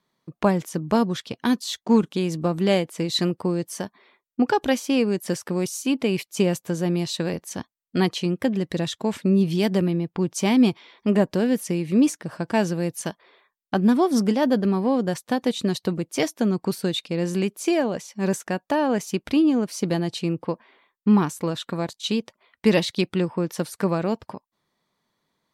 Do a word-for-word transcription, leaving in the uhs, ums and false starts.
Пальцы бабушки от шкурки избавляются и шинкуются. Мука просеивается сквозь сито и в тесто замешивается. Начинка для пирожков неведомыми путями готовится и в мисках оказывается. Одного взгляда домового достаточно, чтобы тесто на кусочки разлетелось, раскаталось и приняло в себя начинку. Масло шкварчит, пирожки плюхаются в сковородку.